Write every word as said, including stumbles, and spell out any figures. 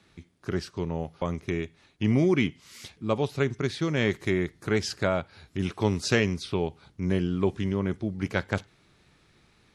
crescono anche i muri. La vostra impressione è che cresca il consenso nell'opinione pubblica cattolica